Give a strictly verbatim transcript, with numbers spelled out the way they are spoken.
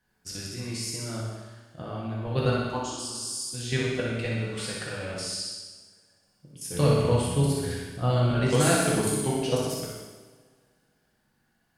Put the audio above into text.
Звезди наистина а, не мога да не почна с живата легенда Хосе Карерас. Той е просто... А, нали, той се съгласи толкова часто сте.